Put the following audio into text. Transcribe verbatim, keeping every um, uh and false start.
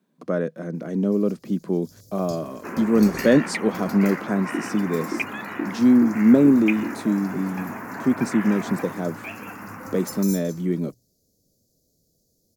about it, and I know a lot of people are either on the fence or have no plans to see this, due mainly to the preconceived notions they have based on their viewing of